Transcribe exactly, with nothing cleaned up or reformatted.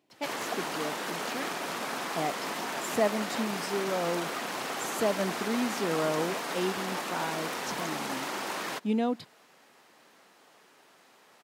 text the Jill feature at seven two zero, seven three zero, eight five one zero. You know,